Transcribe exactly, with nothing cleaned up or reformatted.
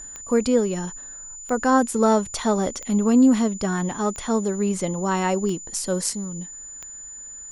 Cordelia, for God's love tell it, and when you have done, I'll tell the reason why I weep so soon.